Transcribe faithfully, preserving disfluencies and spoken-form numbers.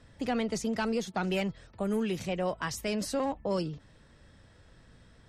prácticamente sin cambios o también con un ligero ascenso hoy.